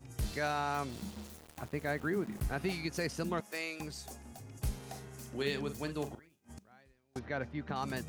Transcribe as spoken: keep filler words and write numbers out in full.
Um, I think I agree with you. I think you could say similar things with with Wendell Green, right? We've got a few comments